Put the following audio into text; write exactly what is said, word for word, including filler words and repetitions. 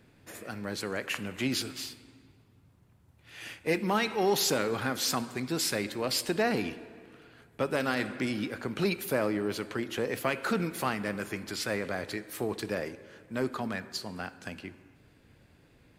and resurrection of Jesus. It might also have something to say to us today, but then I'd be a complete failure as a preacher if I couldn't find anything to say about it for today. No comments on that, thank you.